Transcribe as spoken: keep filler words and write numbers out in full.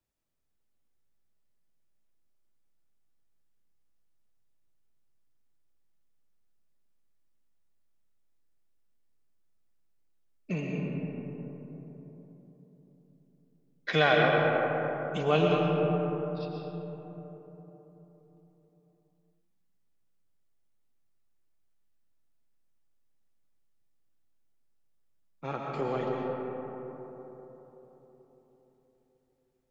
Claro, igual, ah, qué guay.